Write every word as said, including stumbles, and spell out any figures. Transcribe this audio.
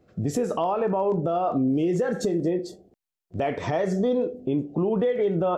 This is all about the major changes that has been included in the